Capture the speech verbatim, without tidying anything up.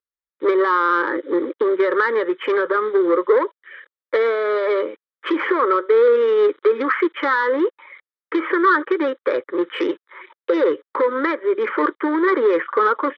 nella, in Germania vicino ad Amburgo, eh, ci sono dei, degli ufficiali che sono anche dei tecnici e con mezzi di fortuna riescono a costruire